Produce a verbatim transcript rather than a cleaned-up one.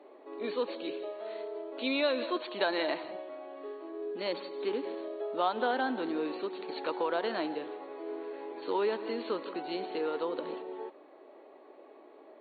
嘘つき。君は嘘つきだね。ねえ、知ってる？ワンダーランドには嘘つきしか来られないんだよ。そうやって嘘をつく人生はどうだい？